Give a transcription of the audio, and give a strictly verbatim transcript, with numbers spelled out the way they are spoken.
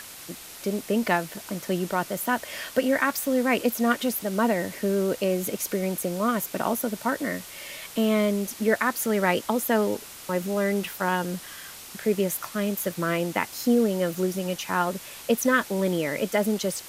didn't think of until you brought this up. But you're absolutely right. It's not just the mother who is experiencing loss, but also the partner. And you're absolutely right. Also, I've learned from previous clients of mine that healing of losing a child, it's not linear. It doesn't just